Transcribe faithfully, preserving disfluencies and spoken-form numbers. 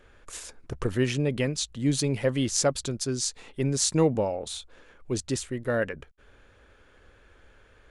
The provision against using heavy substances in the snowballs was disregarded.